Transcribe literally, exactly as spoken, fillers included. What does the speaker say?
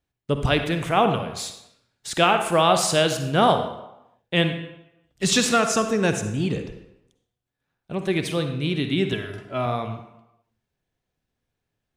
The piped-in crowd noise. Scott Frost says no. And it's just not something that's needed. I don't think it's really needed either. Um,